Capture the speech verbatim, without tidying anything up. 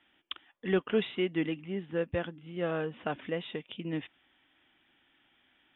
Le clocher de l'église perdit sa flèche qui ne